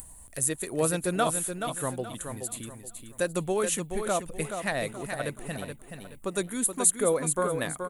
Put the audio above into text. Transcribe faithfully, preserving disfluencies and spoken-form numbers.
As if it wasn't enough, he grumbled between his teeth, that the boy should pick up a hag without a penny. But the goose must go and burn now.